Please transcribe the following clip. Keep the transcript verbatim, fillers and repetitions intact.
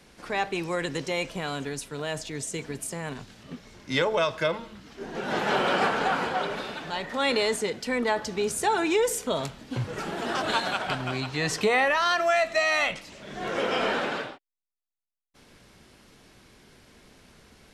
Crappy word of the day calendars for last year's Secret Santa. You're welcome. My point is, it turned out to be so useful. Can we just get on with it?